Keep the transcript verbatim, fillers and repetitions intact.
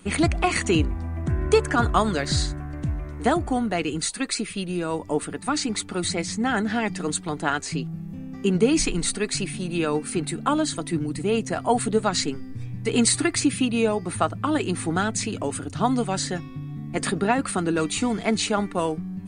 eigenlijk echt in. Dit kan anders. Welkom bij de instructievideo over het wassingsproces na een haartransplantatie. In deze instructievideo vindt u alles wat u moet weten over de wassing. De instructievideo bevat alle informatie over het handenwassen, het gebruik van de lotion en shampoo,